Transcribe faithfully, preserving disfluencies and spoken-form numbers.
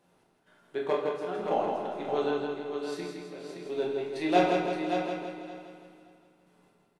Because it's not God, it was a, it was a, it was a,